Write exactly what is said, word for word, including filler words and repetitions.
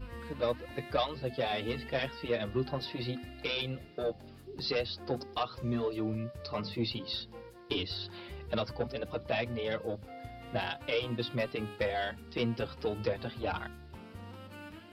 dat de kans dat jij H I V krijgt via een bloedtransfusie één op zes tot acht miljoen transfusies is. En dat komt in de praktijk neer op nou, één besmetting per twintig tot dertig jaar.